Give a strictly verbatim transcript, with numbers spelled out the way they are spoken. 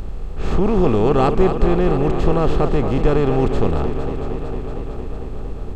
শুরু হলো রাতের ট্রেনের মূর্ছনার সাথে গিটারের মূর্ছনা।